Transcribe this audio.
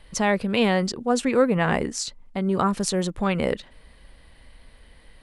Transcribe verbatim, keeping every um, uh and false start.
entire command was reorganized and new officers appointed.